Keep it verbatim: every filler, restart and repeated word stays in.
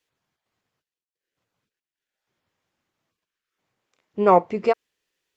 No, più che